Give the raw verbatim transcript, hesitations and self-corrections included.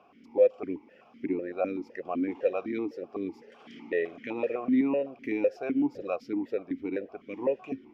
cuatro prioridades que maneja la diosa. Entonces, en cada reunión que hacemos, la hacemos en diferente parroquia.